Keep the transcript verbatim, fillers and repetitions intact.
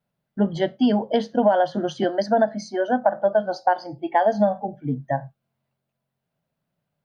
L'objectiu és trobar la solució més beneficiosa per totes les parts implicades en el conflicte.